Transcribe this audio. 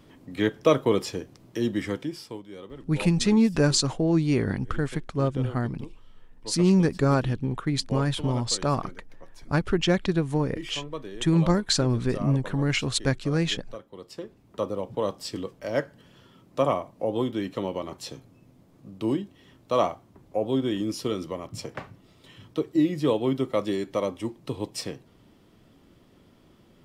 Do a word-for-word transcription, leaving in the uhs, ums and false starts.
গ্রেফতার করেছে এই বিষয়টি সৌদি আরবের We continued thus a whole year in perfect love and harmony. Seeing that God had increased my small stock, I projected a voyage to embark some of it in a commercial speculation. তাদের অপরাধ ছিল এক, তারা অবৈধ ইকামা বানাচ্ছে, দুই, তারা অবৈধ ইন্স্যুরেন্স বানাচ্ছে। তো এই যে অবৈধ কাজে তারা যুক্ত হচ্ছে,